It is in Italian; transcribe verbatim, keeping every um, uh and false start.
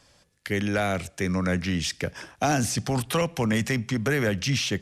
che l'arte non agisca, anzi purtroppo nei tempi brevi agisce